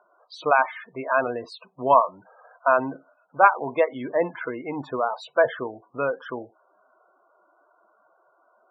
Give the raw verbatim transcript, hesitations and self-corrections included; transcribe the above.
slash the analyst one, and that will get you entry into our special virtual